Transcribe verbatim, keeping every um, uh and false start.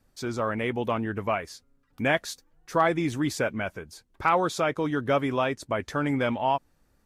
are enabled on your device. Next, try these reset methods. Power cycle your Govee lights by turning them off.